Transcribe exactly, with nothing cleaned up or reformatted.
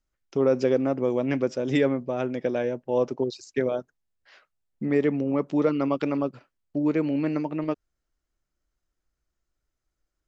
थोड़ा जगन्नाथ भगवान ने बचा लिया, मैं बाहर निकल आया बहुत कोशिश के बाद। मेरे मुंह में पूरा नमक नमक, पूरे मुंह में नमक नमक।